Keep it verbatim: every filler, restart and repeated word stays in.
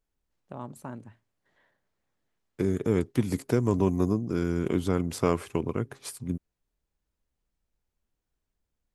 Devam sende. Ee, evet, birlikte Madonna'nın e, özel misafiri olarak işte